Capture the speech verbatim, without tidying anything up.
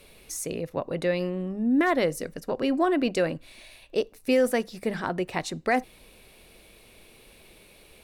see if what we're doing matters, or if it's what we want to be doing. It feels like you can hardly catch a breath.